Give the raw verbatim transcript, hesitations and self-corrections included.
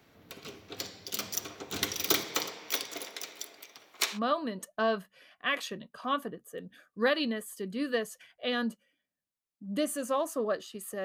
Moment of action and confidence and readiness to do this. And this is also what she said.